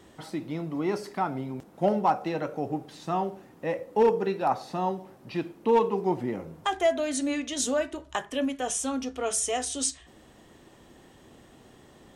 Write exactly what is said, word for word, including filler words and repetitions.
Seguindo esse caminho, combater a corrupção é obrigação de todo o governo. Até dois mil e dezoito, a tramitação de processos